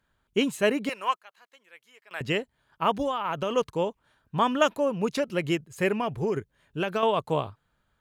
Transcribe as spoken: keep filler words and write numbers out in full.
ᱤᱧ ᱥᱟᱹᱨᱤᱜᱮ ᱱᱚᱣᱟ ᱠᱟᱛᱷᱟᱛᱮᱧ ᱨᱟᱹᱜᱤ ᱟᱠᱟᱱᱟ ᱡᱮ ᱟᱵᱚᱣᱟᱜ ᱟᱫᱟᱞᱚᱛ ᱠᱚ ᱢᱟᱢᱞᱟ ᱠᱚ ᱢᱩᱪᱟᱹᱫ ᱞᱟᱹᱜᱤᱫ ᱥᱮᱨᱢᱟ ᱵᱷᱩᱨ ᱞᱟᱜᱟᱣ ᱟᱠᱚᱣᱟ ᱾